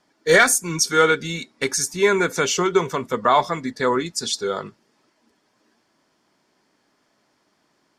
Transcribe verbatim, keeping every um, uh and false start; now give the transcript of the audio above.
Erstens würde die existierende Verschuldung von Verbrauchern die Theorie zerstören.